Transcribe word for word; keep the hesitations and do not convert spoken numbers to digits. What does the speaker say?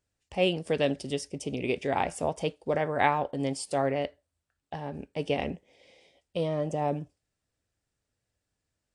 paying for them to just continue to get dry. So I'll take whatever out and then start it um, again. And um,